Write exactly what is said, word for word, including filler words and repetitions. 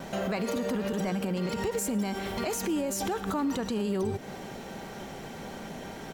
වැඩිදුර තොරතුරු දැන ගැනීමට පිවිසන්න S B S dot com dot A U